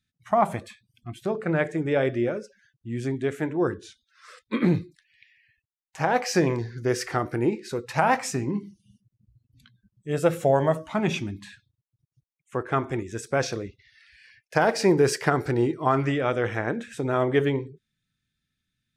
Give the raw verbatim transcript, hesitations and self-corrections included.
profit. I'm still connecting the ideas using different words. Taxing this company, so taxing is a form of punishment for companies especially. Taxing this company, on the other hand, so now I'm giving